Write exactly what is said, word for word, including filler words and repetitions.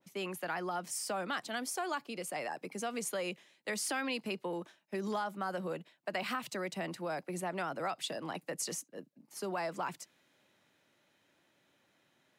things that I love so much. And I'm so lucky to say that because obviously there are so many people who love motherhood, but they have to return to work because they have no other option. Like that's just it's a way of life.